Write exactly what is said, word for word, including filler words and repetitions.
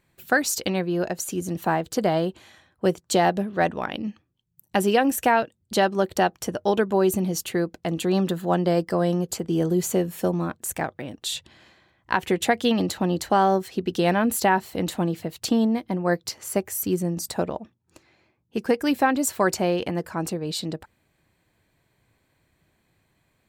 First interview of Season five today with Jeb Redwine. As a young scout, Jeb looked up to the older boys in his troop and dreamed of one day going to the elusive Philmont Scout Ranch. After trekking in twenty twelve, he began on staff in twenty fifteen and worked six seasons total. He quickly found his forte in the conservation department.